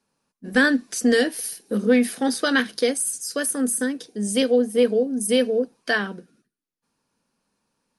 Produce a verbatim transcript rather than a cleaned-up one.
vingt-neuf rue François Marquès, soixante-cinq, zéro zéro zéro Tarbes